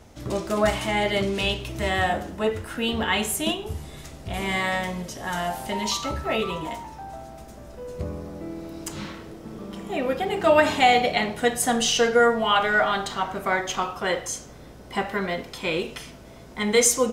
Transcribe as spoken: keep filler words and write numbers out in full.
We'll go ahead and make the whipped cream icing and uh, finish decorating it. Okay, we're going to go ahead and put some sugar water on top of our chocolate peppermint cake, and this will